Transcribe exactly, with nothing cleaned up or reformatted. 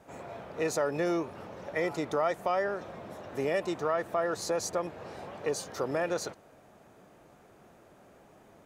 is our new anti-dry fire. The anti-dry fire system is tremendous.